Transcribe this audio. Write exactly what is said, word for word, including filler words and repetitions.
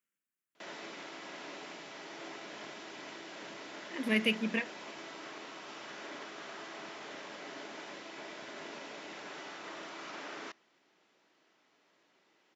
Vai ter que ir pra...